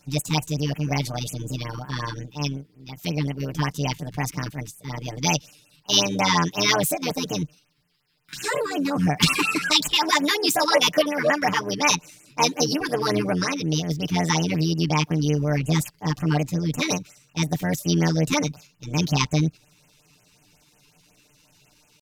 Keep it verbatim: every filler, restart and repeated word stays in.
just texted you a congratulations, you know, um, and figuring that we would talk to you after the press conference uh, the other day. And um, and I was sitting there thinking, how do I know her? I can't, well, I've known you so long, I couldn't remember how we met. And, and you were the one who reminded me. It was because I interviewed you back when you were just uh, promoted to lieutenant as the first female lieutenant, and then captain.